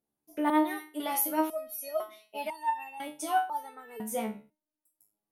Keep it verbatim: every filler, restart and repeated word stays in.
Plana i la seva funció era de garatge o de magatzem.